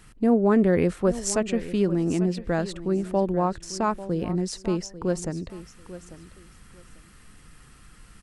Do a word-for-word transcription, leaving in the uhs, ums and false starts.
No wonder if with no such a feeling in his breast Wingfold walked softly and his face glistened.